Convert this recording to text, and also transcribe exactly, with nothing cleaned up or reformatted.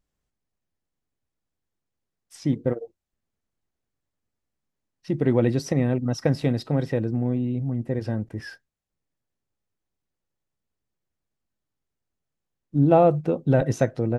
Sí, pero, sí, pero igual ellos tenían algunas canciones comerciales muy, muy interesantes. La, do- la, exacto,